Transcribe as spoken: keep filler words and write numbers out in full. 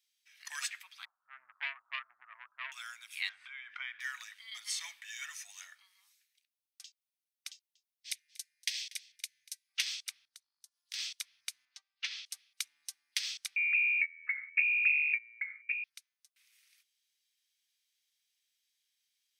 Wonderful place. It's hard to get a hotel there, and if yeah. you do, you pay dearly. Mm-hmm. But it's so beautiful there. Mm-hmm.